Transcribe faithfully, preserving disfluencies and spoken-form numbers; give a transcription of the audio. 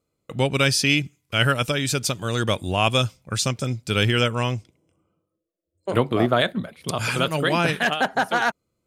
What would I see? I heard. I thought you said something earlier about lava or something. Did I hear that wrong? I don't believe I ever mentioned lava. I don't know great. why. uh, so